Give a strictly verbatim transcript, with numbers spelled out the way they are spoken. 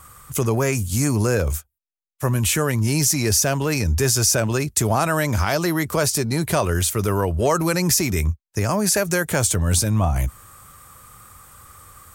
for the way you live. From ensuring easy assembly and disassembly to honoring highly requested new colors for their award-winning seating, they always have their customers in mind.